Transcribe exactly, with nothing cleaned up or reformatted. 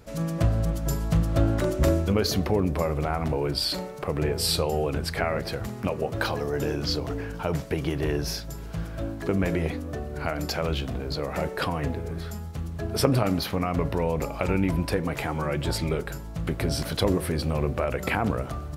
The most important part of an animal is probably its soul and its character, not what colour it is or how big it is, but maybe how intelligent it is or how kind it is. Sometimes when I'm abroad, I don't even take my camera, I just look, because photography is not about a camera.